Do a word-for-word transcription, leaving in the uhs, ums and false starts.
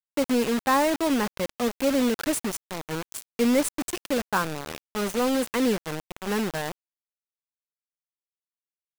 The invariable method of giving the Christmas presents in this particular family, for as long as any of them can remember.